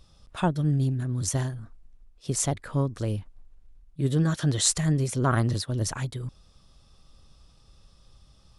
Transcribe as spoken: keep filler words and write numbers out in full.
"Pardon me, mademoiselle," he said coldly. "You do not understand these lines as well as I do."